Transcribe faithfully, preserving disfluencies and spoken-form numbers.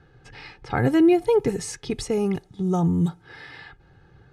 It's harder than you think to keep saying lum.